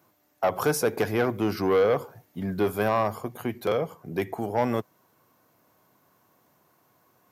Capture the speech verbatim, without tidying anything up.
Après sa carrière de joueur, il devient recruteur, découvrant notamment